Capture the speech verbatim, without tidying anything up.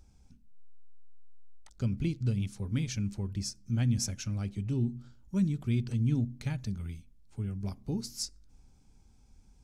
Complete the information for this menu section like you do when you create a new category for your blog posts.